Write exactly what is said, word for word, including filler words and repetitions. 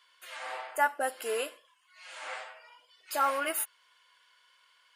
Tapake, Chowlift